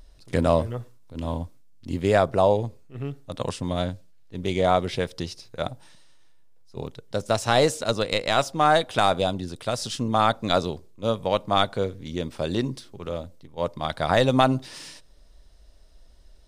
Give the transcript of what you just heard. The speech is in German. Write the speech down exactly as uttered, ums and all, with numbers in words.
Zum genau, Beispiel, ne? genau. Nivea Blau mhm. hat auch schon mal den B G A beschäftigt, ja. So, das, das heißt, also erstmal, klar, wir haben diese klassischen Marken, also ne, Wortmarke wie hier im Fall Lindt oder die Wortmarke Heilemann.